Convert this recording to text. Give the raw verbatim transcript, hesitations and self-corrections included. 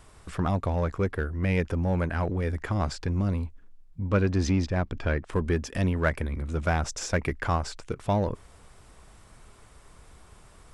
from alcoholic liquor may at the moment outweigh the cost in money, but a diseased appetite forbids any reckoning of the vast psychic cost that follows.